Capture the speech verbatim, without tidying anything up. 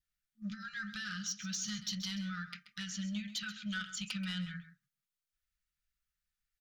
Werner Best was sent to Denmark as a new tough Nazi commander.